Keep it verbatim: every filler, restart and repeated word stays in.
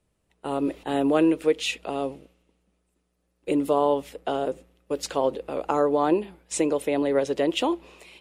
um, and one of which uh, involve uh, what's called uh, R one, single-family residential.